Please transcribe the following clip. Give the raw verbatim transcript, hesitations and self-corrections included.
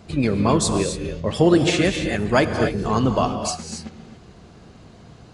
Clicking your mouse wheel or holding Shift and right-clicking on the box.